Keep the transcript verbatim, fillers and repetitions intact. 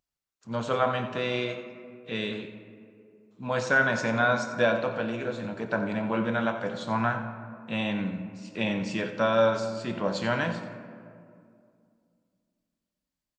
No solamente eh, muestran escenas de alto peligro, sino que también envuelven a la persona en, en ciertas situaciones.